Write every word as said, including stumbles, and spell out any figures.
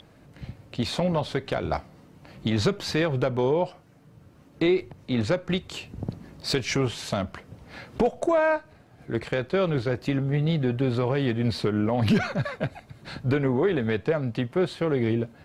qui sont dans ce cas-là. Ils observent d'abord et ils appliquent cette chose simple. Pourquoi le Créateur nous a-t-il munis de deux oreilles et d'une seule langue? De nouveau, il les mettait un petit peu sur le grill.